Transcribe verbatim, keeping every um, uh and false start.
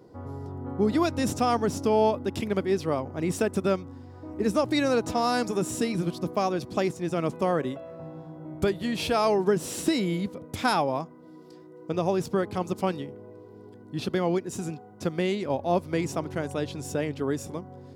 Will you at this time restore the kingdom of Israel? And he said to them, it is not for you to know the times or the seasons which the Father has placed in his own authority, but you shall receive power when the Holy Spirit comes upon you. You shall be my witnesses in, to me, or of me, some translations say, in Jerusalem,